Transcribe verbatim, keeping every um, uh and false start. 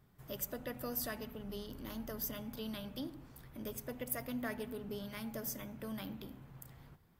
The expected first target will be nine thousand three hundred ninety and the expected second target will be nine thousand two hundred ninety.